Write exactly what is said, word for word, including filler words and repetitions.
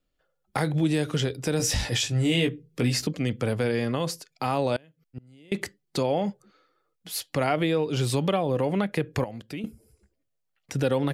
ak bude akože, teraz ešte nie je prístupný pre verejnosť, ale niekto spravil, že zobral rovnaké prompty, teda rovnaké